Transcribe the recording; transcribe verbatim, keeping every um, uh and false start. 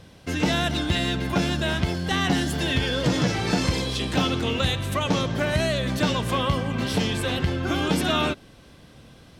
She had to live with them, that is still. She gonna collect from her pay telephone. She said, who's gonna